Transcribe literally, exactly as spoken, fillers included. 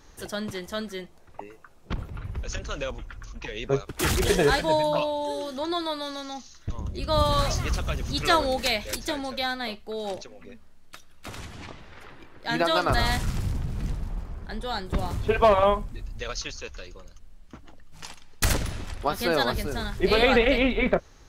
전진 전진. 네. 센터는 내가 볼게. A 봐요. 아이고 노노노노노노. 어. 이거 이 점 오 개 이 점 오 개 하나 있고. 이 점 오 개. 안 좋은데. 안 좋아 안 좋아. 칠 번. 내, 내가 실수했다 이거는. 왔어요. 아, 괜찮아 왔어요. 괜찮아. 이거 A A A A 다.